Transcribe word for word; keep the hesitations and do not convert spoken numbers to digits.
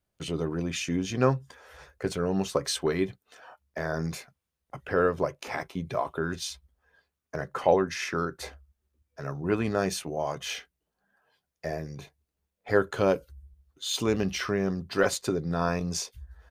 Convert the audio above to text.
Those are the really shoes, you know, because they're almost like suede, and a pair of like khaki Dockers and a collared shirt and a really nice watch and haircut, slim and trim, dressed to the nines.